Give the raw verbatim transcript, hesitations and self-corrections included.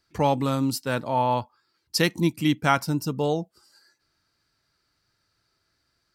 problems that are technically patentable.